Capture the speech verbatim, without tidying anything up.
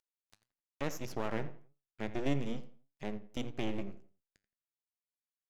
S. Iswaran, Madeleine Lee, and Tin Pei Ling.